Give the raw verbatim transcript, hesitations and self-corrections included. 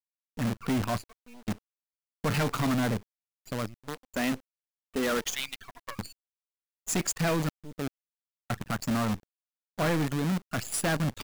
in the pre-hospital period. But how common are they? So as you were saying, they are extremely common. six thousand people heart attacks in Ireland. Irish women are seven